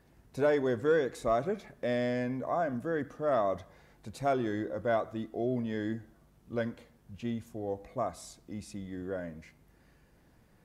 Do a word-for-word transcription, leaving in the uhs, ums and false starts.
Today we're very excited, and I am very proud to tell you about the all-new Link G four Plus E C U range.